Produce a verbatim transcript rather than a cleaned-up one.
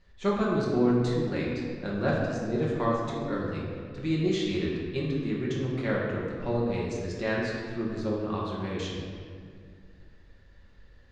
Chopin was born too late and left his native hearth too early to be initiated into the original character of the Polonaise as danced through his own observation.